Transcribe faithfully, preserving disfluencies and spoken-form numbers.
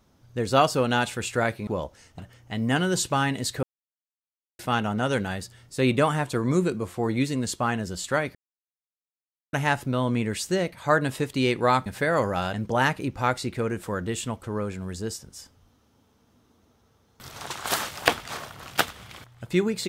There's also a notch for striking quill, and none of the spine is coated found on other knives, so you don't have to remove it before using the spine as a striker. A half millimeters thick, hardened fifty-eight rock and ferro rod, and black epoxy coated for additional corrosion resistance. A few weeks ago,